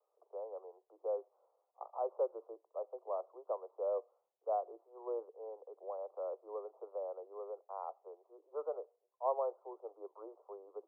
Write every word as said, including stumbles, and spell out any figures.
Okay, I mean, because I said this, I think, last week on the show, that if you live in Atlanta, if you live in Savannah, you live in Athens, you, you're going to, online school is going to be a breeze for you, but